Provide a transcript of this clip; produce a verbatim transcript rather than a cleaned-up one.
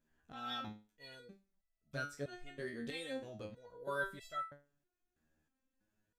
um, and that's going to hinder your data a little bit more. Or if you start